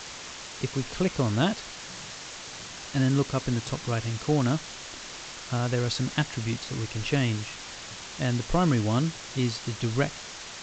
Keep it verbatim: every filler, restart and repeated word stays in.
If we click on that and then look up in the top right hand corner, uh, there are some attributes that we can change, and the primary one is the direct